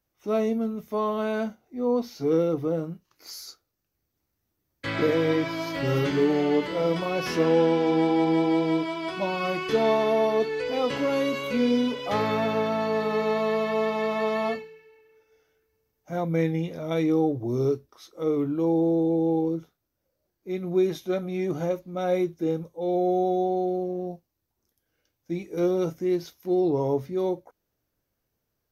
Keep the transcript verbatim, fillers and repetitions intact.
flame and fire, your servants. Bless the Lord, O my soul, my God, how great you are. How many are your works, O Lord? In wisdom you have made them all. The earth is full of your